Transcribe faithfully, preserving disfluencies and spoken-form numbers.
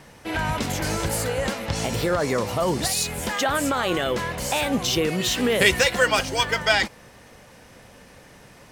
And here are your hosts, John Mino and Jim Schmidt. Hey, thank you very much. Welcome back.